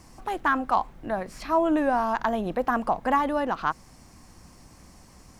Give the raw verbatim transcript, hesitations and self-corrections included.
ไปตามเกาะเดี๋ยวเช่าเรืออะไรอย่างนี้ไปตามเกาะก็ได้ด้วยเหรอคะ